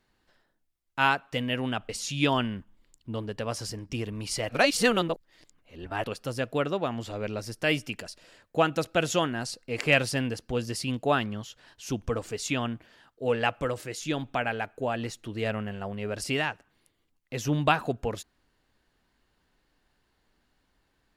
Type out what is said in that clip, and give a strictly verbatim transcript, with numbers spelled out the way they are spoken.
a tener una presión donde te vas a sentir miserable. El vato, ¿estás de acuerdo? Vamos a ver las estadísticas. ¿Cuántas personas ejercen después de cinco años su profesión o la profesión para la cual estudiaron en la universidad? Es un bajo porcentaje.